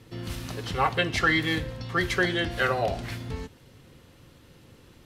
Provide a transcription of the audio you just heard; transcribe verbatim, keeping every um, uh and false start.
It's not been treated, pre-treated at all.